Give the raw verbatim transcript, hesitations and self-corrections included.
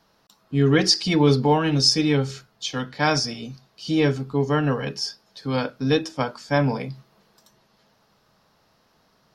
Uritsky was born in the city of Cherkasy, Kiev Governorate, to a Litvak family.